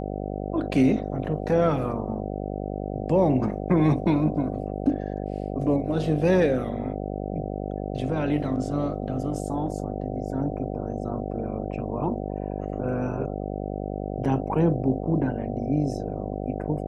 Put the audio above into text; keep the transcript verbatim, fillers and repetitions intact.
Ok, en tout cas, euh, bon. Bon, moi je vais, euh, je vais aller dans un, dans un sens en te disant que, par exemple, euh, tu vois, euh, d'après beaucoup d'analyses, euh, ils trouvent